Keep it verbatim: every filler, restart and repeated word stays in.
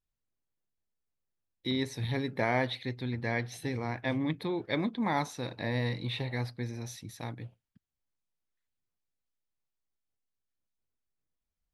Isso, realidade, criatividade, sei lá. É muito, é muito massa é, enxergar as coisas assim, sabe?